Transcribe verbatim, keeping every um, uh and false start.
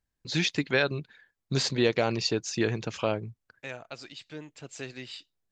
süchtig werden, müssen wir ja gar nicht jetzt hier hinterfragen. Ja, also ich bin tatsächlich